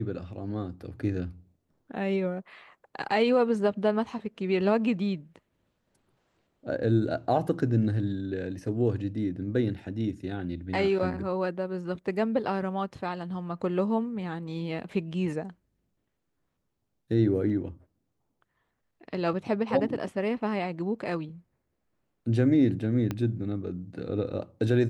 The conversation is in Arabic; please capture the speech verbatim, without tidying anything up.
بالأهرامات أو كذا. ايوه، ايوه بالظبط، ده المتحف الكبير اللي هو الجديد. ال- أعتقد إنه ال- اللي سووه جديد مبين حديث يعني البناء ايوه حقه. هو ده بالظبط جنب الاهرامات فعلا، هم كلهم يعني في الجيزة. أيوة أيوة. لو بتحب الحاجات والله الاثرية فهيعجبوك قوي. جميل جميل جدا أبد. أجل